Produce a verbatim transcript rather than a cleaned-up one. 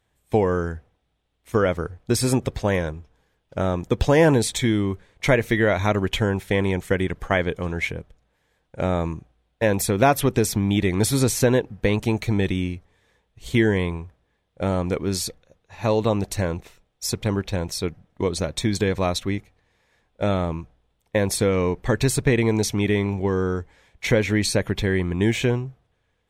for forever. This isn't the plan. Um, the plan is to try to figure out how to return Fannie and Freddie to private ownership. Um, and so that's what this meeting, this was a Senate Banking Committee hearing um, that was held on the tenth, September tenth. So what was that, Tuesday of last week? Um, and so participating in this meeting were Treasury Secretary Mnuchin,